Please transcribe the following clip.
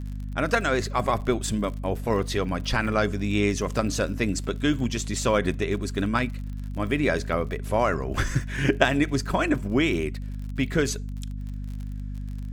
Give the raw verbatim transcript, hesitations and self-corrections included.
And I don't know if I've built some authority on my channel over the years, or I've done certain things, but Google just decided that it was going to make my videos go a bit viral. And it was kind of weird because